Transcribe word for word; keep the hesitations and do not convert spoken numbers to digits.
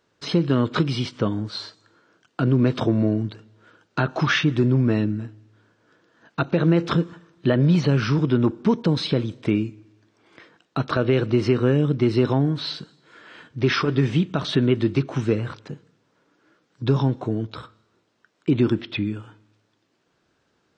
essentiel de notre existence, à nous mettre au monde, à accoucher de nous-mêmes, à permettre la mise à jour de nos potentialités à travers des erreurs, des errances, des choix de vie parsemés de découvertes, de rencontres et de ruptures.